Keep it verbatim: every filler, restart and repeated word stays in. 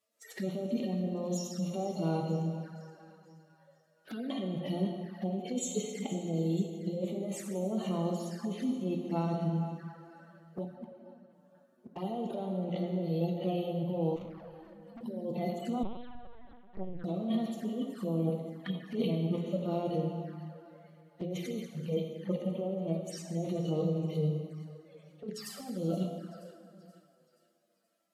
Cover the animals covered. Annika enters the cannery, live in a small house with an egg garden. While John and Emily are playing golf, Paul gets lost, and John has to look forward at the end of the garden. This is the bit that the grown-ups never go into. It's funny.